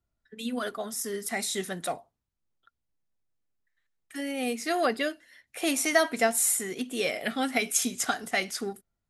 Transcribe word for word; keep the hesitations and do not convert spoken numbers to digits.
离我的公司才十分钟。对，所以我就可以睡到比较迟一点，然后才起床才出。